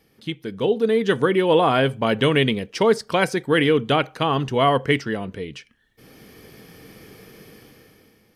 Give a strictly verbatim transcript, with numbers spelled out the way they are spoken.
Keep the golden age of radio alive by donating at choice classic radio dot com to our Patreon page.